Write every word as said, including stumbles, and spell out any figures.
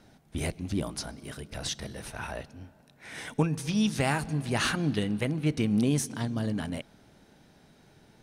Wie hätten wir uns an Erikas Stelle verhalten? Und wie werden wir handeln, wenn wir demnächst einmal in einer